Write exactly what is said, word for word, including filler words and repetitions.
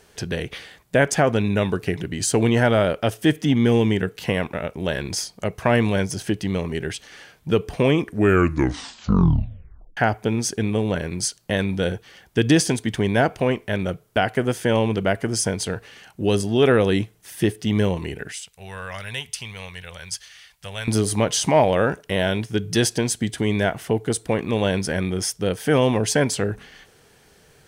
today. That's how the number came to be. So when you had a, a fifty millimeter camera lens, a prime lens is fifty millimeters, the point where the happens in the lens and the, the distance between that point and the back of the film, the back of the sensor, was literally fifty millimeters. Or on an eighteen millimeter lens, the lens is much smaller, and the distance between that focus point in the lens and this, the film or sensor